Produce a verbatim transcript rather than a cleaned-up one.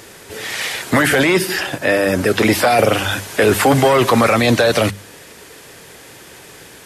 Muy feliz eh, de utilizar el fútbol como herramienta de transformación.